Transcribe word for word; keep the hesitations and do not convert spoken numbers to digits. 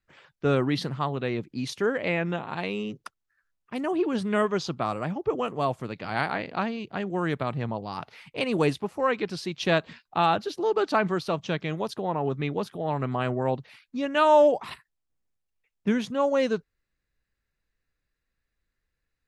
the recent holiday of Easter, and I I know he was nervous about it. I hope it went well for the guy. I I I worry about him a lot. Anyways, before I get to see Chet, uh, just a little bit of time for a self-check-in. What's going on with me? What's going on in my world? You know, there's no way that